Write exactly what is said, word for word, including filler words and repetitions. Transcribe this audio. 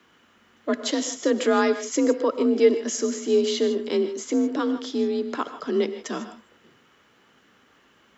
Rochester Drive, Singapore Indian Association and Simpang Kiri Park Connector.